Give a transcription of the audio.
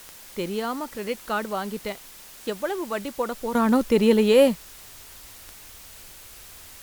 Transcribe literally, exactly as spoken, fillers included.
தெரியாம credit card வாங்கிட்டேன். எவ்வளவு வட்டி போட போறானோ தெரியலையே.